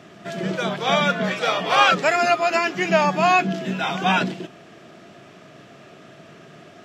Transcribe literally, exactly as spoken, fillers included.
जिंदाबाद जिंदाबाद धर्मेंद्र प्रधान जिंदाबाद जिंदाबाद।